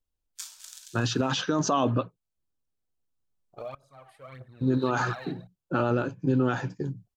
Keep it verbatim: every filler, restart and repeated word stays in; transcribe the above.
ماشي، لا عشان كده نصعب بقى. اه صعب شوية اتنين واحد كده. اه لا، اتنين واحد كده.